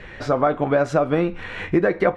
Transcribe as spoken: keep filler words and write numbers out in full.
Conversa vai, conversa vem, e daqui a